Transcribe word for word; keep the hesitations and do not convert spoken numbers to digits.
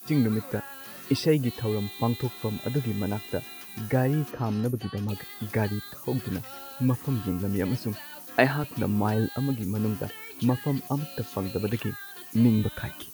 ꯆꯤꯡ ꯅꯨꯃꯤꯠꯇ ꯏꯁꯩꯒꯤ ꯊꯧꯔꯝ ꯄꯥꯡꯊꯣꯛꯐꯝ ꯑꯗꯨꯒꯤ ꯃꯅꯥꯛꯇ ꯒꯥꯔꯤ ꯈꯥꯝꯅꯕꯒꯤꯗꯃꯛ ꯒꯥꯔꯤ ꯊꯧꯗꯨꯅ ꯃꯐꯝ ꯌꯦꯡꯂꯝꯃꯤ ꯑꯃꯁꯨꯡ ꯑꯩꯍꯥꯛꯅ ꯃꯥꯏꯜ ꯑꯃꯒꯤ ꯃꯅꯨꯡꯗ ꯃꯐꯝ ꯑꯃꯠꯇ ꯐꯪꯗꯕꯗꯒꯤ ꯅꯤꯡꯕ ꯀꯥꯏꯈꯤ꯫